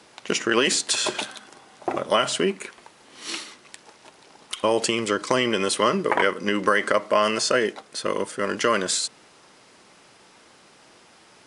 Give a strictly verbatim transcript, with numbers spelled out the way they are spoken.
Just released last week. All teams are claimed in this one, but we have a new break up on the site, so if you want to join us.